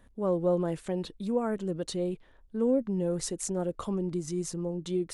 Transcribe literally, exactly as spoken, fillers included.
Well, well, my friend, you are at liberty. Lord knows it's not a common disease among dukes.